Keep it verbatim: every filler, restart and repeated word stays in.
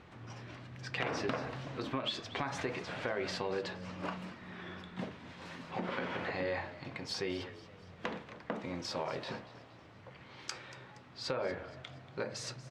This case is, as much as it's plastic, it's very solid. Pop it open here, you can see everything inside. So let's